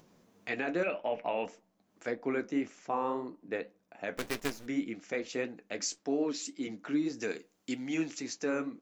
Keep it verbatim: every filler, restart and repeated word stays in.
Another of our faculty found that hepatitis B infection exposed increased the immune system